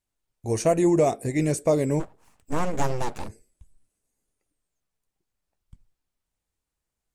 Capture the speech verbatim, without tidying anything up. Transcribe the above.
Gosari hura egin ez bagenu, non geundake?